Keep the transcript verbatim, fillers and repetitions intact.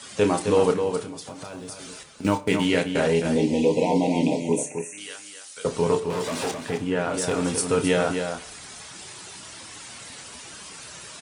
temas dove, dove, temas fatales. No quería caer en el melodrama ni en la poesía, pero por otro lado tampoco quería hacer una historia